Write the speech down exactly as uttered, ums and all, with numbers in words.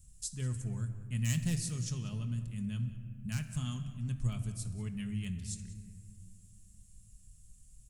therefore, an antisocial element in them not found in the profits of ordinary industry.